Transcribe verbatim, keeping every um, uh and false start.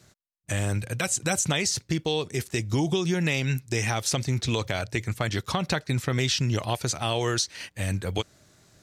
And that's that's nice. People, if they Google your name, they have something to look at. They can find your contact information, your office hours, and what